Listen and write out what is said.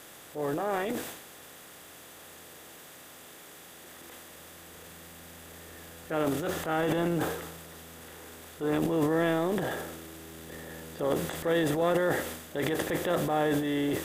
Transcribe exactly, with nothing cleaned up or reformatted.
four nine. Got them zip tied in so they don't move around. So it sprays water that gets picked up by the